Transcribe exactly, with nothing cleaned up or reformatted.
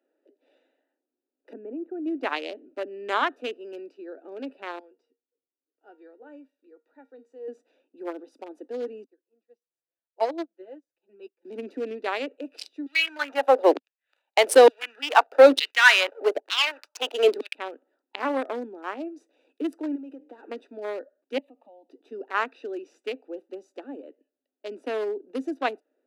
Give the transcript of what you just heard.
Committing to a new diet, but not taking into your own account of your life, your preferences, your responsibilities, your interests, all of this can make committing to a new diet extremely difficult. And so when we approach a diet without taking into account our own lives, it is going to make it that much more difficult to actually stick with this diet. And so this is why it's